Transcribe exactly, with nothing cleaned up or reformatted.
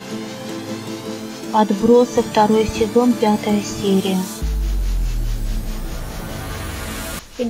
Отбросы, второй сезон, пятая серия.